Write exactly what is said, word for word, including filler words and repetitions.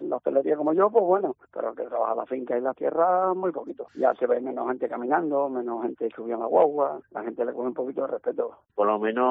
la hostelería como yo, pues bueno, pero que trabaja la finca y la tierra muy poquito. Ya se ve menos gente caminando, menos gente subiendo a la guagua, la gente le coge un poquito de respeto. Por lo menos